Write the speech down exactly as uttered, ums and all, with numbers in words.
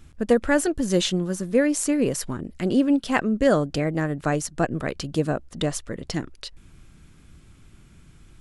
But their present position was a very serious one, and even Captain Bill dared not advise Button-Bright to give up the desperate attempt.